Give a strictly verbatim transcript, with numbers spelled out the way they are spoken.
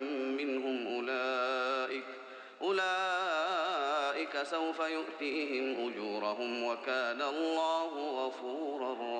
منهم أولئك أولئك سوف يؤتيهم أجورهم وكان الله غفورا